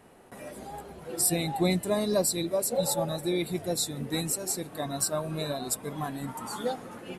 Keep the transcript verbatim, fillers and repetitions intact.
Se encuentra en las selvas y zonas de vegetación densa cercanas a humedales permanentes.